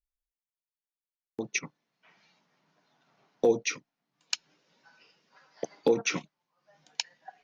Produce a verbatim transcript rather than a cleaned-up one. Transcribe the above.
ocho, ocho, ocho,